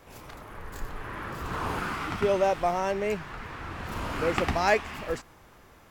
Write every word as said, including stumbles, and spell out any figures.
You feel that behind me? There's a bike or